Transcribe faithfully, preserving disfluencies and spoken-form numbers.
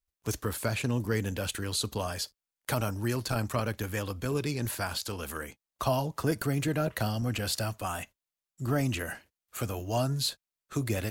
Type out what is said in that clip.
with professional-grade industrial supplies. Count on real-time product availability and fast delivery. Call, click Grainger dot com, or just stop by. Grainger, for the ones who get it